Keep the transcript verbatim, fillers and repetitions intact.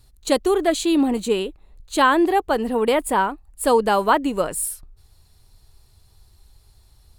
चतुर्दशी म्हणजे चांद्र पंधरवड्याचा चौदावा दिवस.